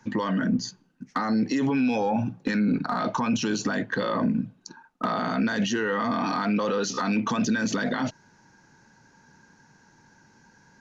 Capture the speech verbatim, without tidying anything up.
employment, and even more in uh, countries like um, uh, Nigeria and others, and continents like Africa.